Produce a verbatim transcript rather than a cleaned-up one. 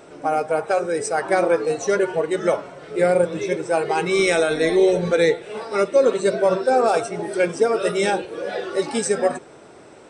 para tratar de sacar retenciones, por ejemplo, iba a haber retenciones al maní, a la legumbre, bueno, todo lo que se exportaba y se industrializaba tenía el quince por ciento.